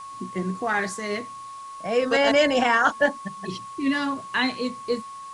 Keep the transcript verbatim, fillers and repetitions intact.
And the choir said, amen. But, anyhow, you know, I it, it's